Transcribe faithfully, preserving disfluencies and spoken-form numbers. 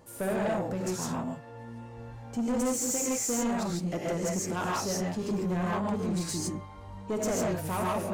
fyrre år bag traumer. De næste seks afsnit af Danske Drabsager kigger vi nærmere på livstid. Jeg taler med fagfolk